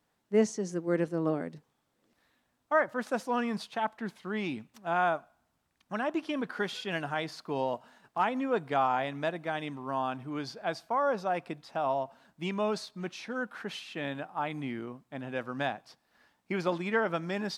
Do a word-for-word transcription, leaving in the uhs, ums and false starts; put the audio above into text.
This is the word of the Lord. All right, First Thessalonians chapter three. Uh, when I became a Christian in high school, I knew a guy and met a guy named Ron who was, as far as I could tell, the most mature Christian I knew and had ever met. He was a leader of a ministry